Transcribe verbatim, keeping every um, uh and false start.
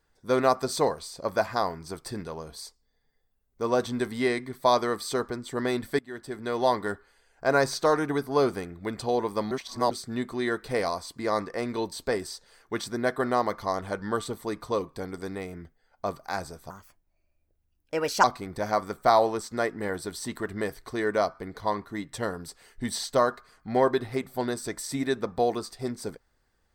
though not the source of the hounds of Tyndalos. The legend of Ygg, father of serpents, remained figurative no longer, and I started with loathing when told of the merciless nuclear chaos beyond angled space which the Necronomicon had mercifully cloaked under the name of Azathoth. It was shocking to have the foulest nightmares of secret myth cleared up in concrete terms, whose stark, morbid hatefulness exceeded the boldest hints of